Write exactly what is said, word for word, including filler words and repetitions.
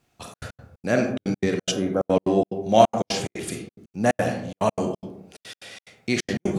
nem tündérmeségbe való markos férfi, neve Janó. És egy